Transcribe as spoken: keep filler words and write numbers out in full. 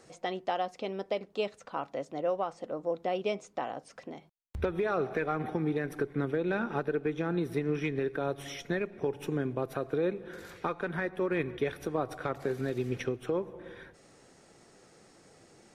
Հայաստանի տարածք են մտել կեղծ քարտեզներով, ասելով, որ դա իրենց տարածքն է։ Տվյալ տեղանքում իրենց գտնվելը Ադրբեջանի զինուժի ներկայացուցիչները փորձում են բացատրել ակնհայտորեն կեղծված քարտեզների միջոցով